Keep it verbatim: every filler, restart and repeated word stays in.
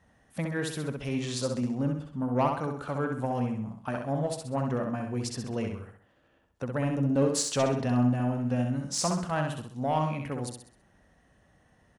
Fingers through the pages of the limp, Morocco-covered volume, I almost wonder at my wasted labor. The random notes jotted down now and then, sometimes with long intervals